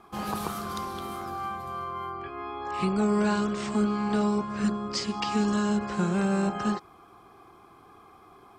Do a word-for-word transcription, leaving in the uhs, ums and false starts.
Hang around for no particular purpose.